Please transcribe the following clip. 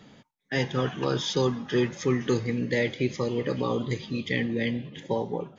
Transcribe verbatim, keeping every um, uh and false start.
I thought was so dreadful to him that he forgot about the heat and went forward.